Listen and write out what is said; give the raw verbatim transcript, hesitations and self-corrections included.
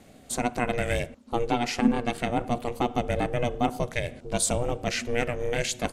سره تړلې وې. همدغه شانه د خیبر پښتونخوا په بېلابېلو برخو کې د سوونو په شمېر میشته